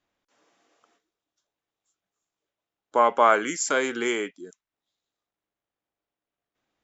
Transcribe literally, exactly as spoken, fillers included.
папа алиса и lady